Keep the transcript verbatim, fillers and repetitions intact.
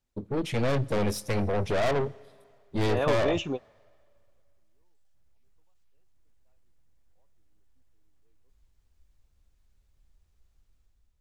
do Putin, né? Então eles têm um bom diálogo. E é, fala... eu vejo mesmo.